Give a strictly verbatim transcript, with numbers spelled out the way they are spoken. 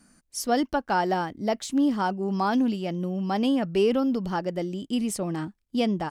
ಸ್ವಲ್ಪ ಕಾಲ ಲಕ್ಷ್ಮೀ ಹಾಗೂ ಮಾನುಲಿಯನ್ನು ಮನೆಯ ಬೇರೊಂದು ಭಾಗದಲ್ಲಿ ಇರಿಸೋಣ, ಎಂದ.